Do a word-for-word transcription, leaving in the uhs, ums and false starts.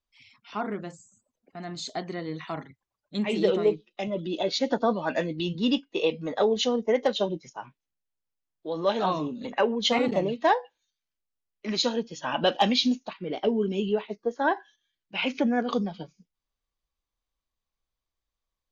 حر بس، فأنا مش قادرة للحر. انتي عايزه ايه اقول لك، طيب؟ انا بي... الشتا طبعا انا بيجي لي اكتئاب من اول شهر ثلاثة لشهر تسعة. والله اه، العظيم من اول شهر فعلا. ثلاثة لشهر تسعة ببقى مش مستحمله. اول ما يجي واحد تسعة بحس ان انا باخد نفس.